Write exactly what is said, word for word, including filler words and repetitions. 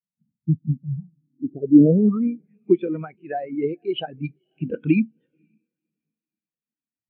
शादी नहीं हुई। कुछ उलमा की राय यह है कि शादी की तकरीब